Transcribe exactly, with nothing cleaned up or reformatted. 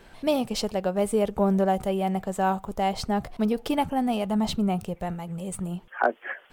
Melyek esetleg a vezérgondolatai ennek az alkotásnak? Mondjuk kinek lenne érdemes mindenképpen megnézni? Hát